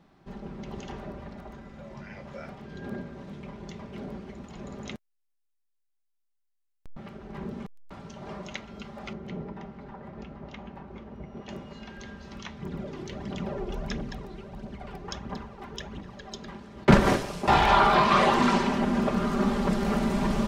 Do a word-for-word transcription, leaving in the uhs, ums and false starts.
I have that.